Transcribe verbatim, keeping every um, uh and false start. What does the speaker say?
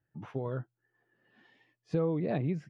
before. So yeah, he's